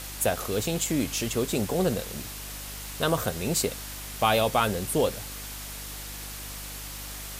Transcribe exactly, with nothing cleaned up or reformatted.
在核心区域持球进攻的能力。那么很明显，八一八能做的